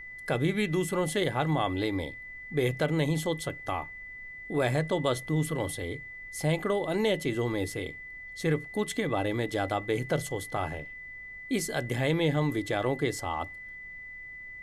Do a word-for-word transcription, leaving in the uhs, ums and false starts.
کبھی بھی دوسروں سے ہر معاملے میں بہتر نہیں سوچ سکتا. وہ تو بس دوسروں سے سینکڑوں انیہ چیزوں میں سے صرف کچھ کے بارے میں زیادہ بہتر سوچتا ہے. اس ادھیائے میں ہم وچاروں کے ساتھ